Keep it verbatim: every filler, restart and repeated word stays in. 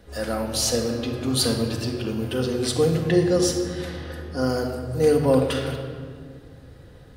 around seventy to seventy-three kilometers. It is going to take us uh, near about